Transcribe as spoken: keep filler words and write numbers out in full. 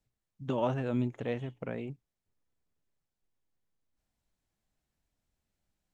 doce, dos mil trece, por ahí.